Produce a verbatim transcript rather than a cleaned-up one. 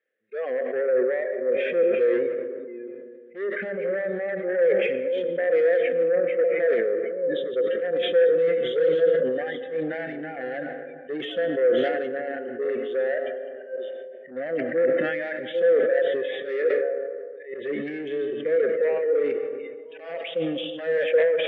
dock where they rock where it should be. Here comes one more direction. Somebody actually runs repairs. This is a twenty-seven inch Zenith from nineteen ninety-nine, December of ninety-nine to be exact. And the only good thing I can say about this set is it uses better quality Thompson slash R C